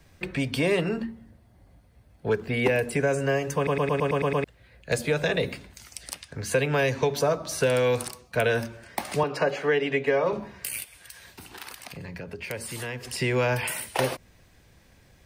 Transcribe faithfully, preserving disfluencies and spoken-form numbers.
Begin with the uh, two thousand nine twenty twenty twenty twenty twenty S P Authentic. I'm setting my hopes up, so got a one touch ready to go. And I got the trusty knife to uh, get